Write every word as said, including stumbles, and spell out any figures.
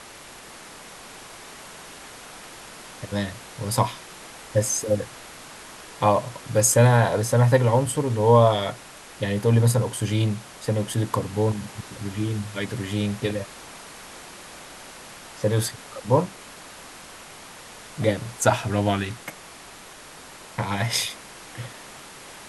تمام، هو صح. بس اه بس انا بس انا محتاج العنصر اللي هو، يعني تقول لي مثلا اكسجين، ثاني اكسيد الكربون، هيدروجين هيدروجين كده. ثاني اكسيد الكربون. جامد، صح، برافو عليك. عاش.